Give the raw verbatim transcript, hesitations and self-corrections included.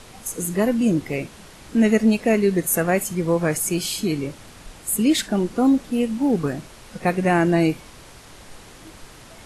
с горбинкой. Наверняка любит совать его во все щели. Слишком тонкие губы, а когда она их